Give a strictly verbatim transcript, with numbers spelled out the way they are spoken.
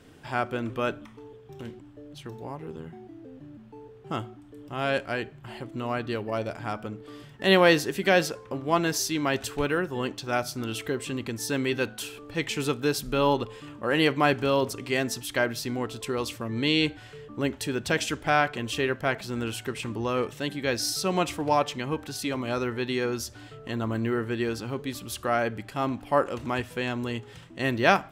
happen, but wait, is there water there? Huh. I, I have no idea why that happened. Anyways, if you guys want to see my Twitter, the link to that's in the description. You can send me the t pictures of this build or any of my builds. Again, subscribe to see more tutorials from me. Link to the texture pack and shader pack is in the description below. Thank you guys so much for watching. I hope to see you on my other videos and on my newer videos. I hope you subscribe, become part of my family, and yeah.